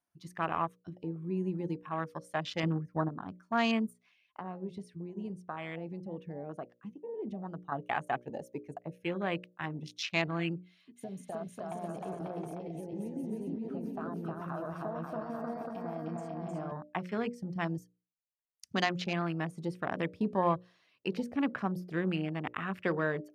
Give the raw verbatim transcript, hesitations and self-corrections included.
Just got off of a really, really powerful session with one of my clients, and I was just really inspired. I even told her, I was like, I think I'm going to jump on the podcast after this because I feel like I'm just channeling some stuff. And it was really, really profoundly powerful for her. And, you know, I feel like sometimes when I'm channeling messages for other people, it just kind of comes through me. And then afterwards,